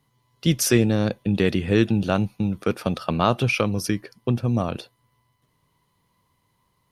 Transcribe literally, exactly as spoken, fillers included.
Die Szene, in der die Helden landen, wird von dramatischer Musik untermalt.